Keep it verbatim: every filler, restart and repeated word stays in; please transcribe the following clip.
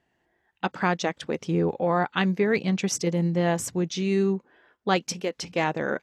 a project with you, or I'm very interested in this. Would you like to get together?